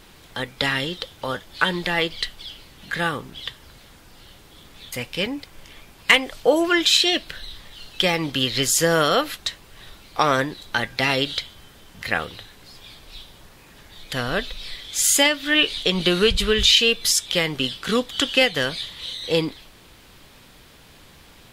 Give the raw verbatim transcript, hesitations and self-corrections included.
a dyed or undyed ground. Second, an oval shape can be reserved on a dyed ground. Third, several individual shapes can be grouped together in